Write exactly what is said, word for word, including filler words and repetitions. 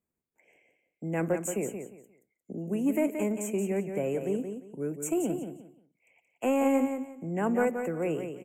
Number two, weave it into your daily routine. And number three,